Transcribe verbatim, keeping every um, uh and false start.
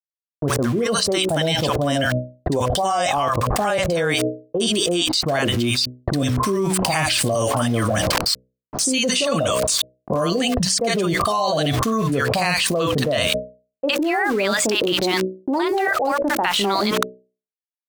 with the Real Estate Financial Planner to apply our proprietary eighty-eight strategies to improve cash flow on your rentals. See the show notes or a link to schedule your call and improve your cash flow today. If you're a real estate agent, lender, or professional in